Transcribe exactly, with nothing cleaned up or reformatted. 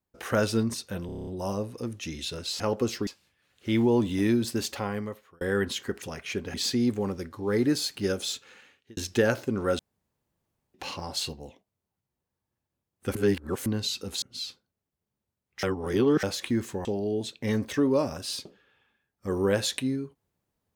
presence and love of Jesus. Help us. Re- he will use this time of prayer and script reflection to receive one of the greatest gifts his death and resurrection possible. The forgiveness of sins. A regular rescue for souls, and through us, a rescue